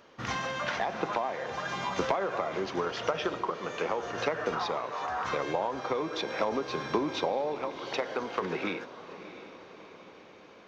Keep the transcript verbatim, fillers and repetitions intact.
At the fire, the firefighters wear special equipment to help protect themselves. Their long coats and helmets and boots all help protect them from the heat.